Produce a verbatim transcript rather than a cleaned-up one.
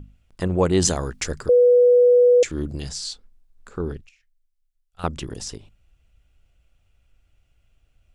And what is our trickery? Shrewdness, courage, obduracy.